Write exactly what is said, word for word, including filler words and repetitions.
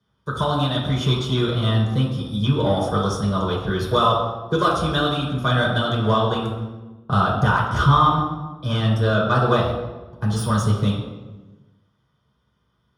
for calling in. I appreciate you, and thank you all for listening all the way through as well. Good luck to you, Melody. You can find her at melody wilding dot com. Uh, and uh, by the way, I just want to say thank you.